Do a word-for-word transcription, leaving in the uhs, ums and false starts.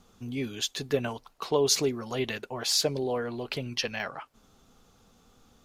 used to denote closely related or similar-looking genera.